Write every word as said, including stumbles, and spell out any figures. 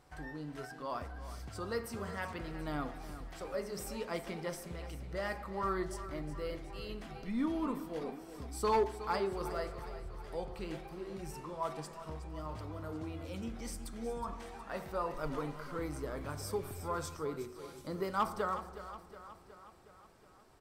to win this guy. So let's see what's happening now. So as you see, I can just make it backwards and then in. Beautiful. So I was like, okay, please God, just help me out, I want to win. And he just won. I felt I'm going crazy. I got so frustrated. And then after